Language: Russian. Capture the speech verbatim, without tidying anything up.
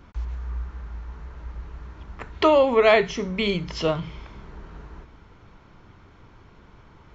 кто врач убийца